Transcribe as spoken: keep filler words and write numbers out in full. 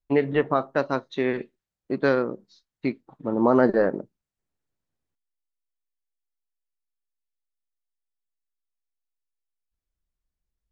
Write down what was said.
এর যে ফাঁকটা থাকছে, এটা ঠিক মানে মানা যায় না।